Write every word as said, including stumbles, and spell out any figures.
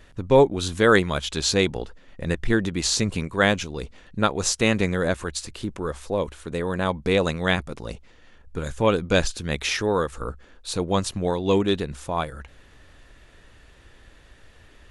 The boat was very much disabled, and appeared to be sinking gradually, notwithstanding their efforts to keep her afloat, for they were now bailing rapidly. But I thought it best to make sure of her, so once more loaded and fired.